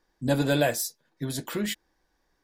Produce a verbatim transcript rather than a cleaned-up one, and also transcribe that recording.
Nevertheless, it was a crucial